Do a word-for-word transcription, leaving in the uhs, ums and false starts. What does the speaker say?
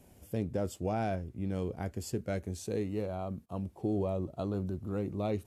I think that's why, you know, I could sit back and say, yeah, I'm, I'm cool. I, I lived a great life.